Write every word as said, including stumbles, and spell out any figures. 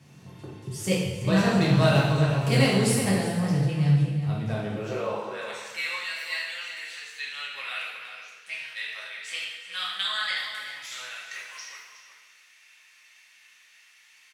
Sí. Vais a flipar las cosas. ¿Qué me gusta que hablemos de cine a mí? A mí también, pero eso lo podemos. Es que hoy hace años que se estrenó El Volar. Venga, eh, padre. Sí, no, no adelantemos. No adelantemos.